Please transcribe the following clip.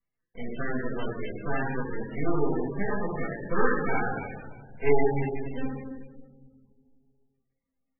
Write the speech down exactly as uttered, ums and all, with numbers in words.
in terms of what the assignment is doing. The second and third guy is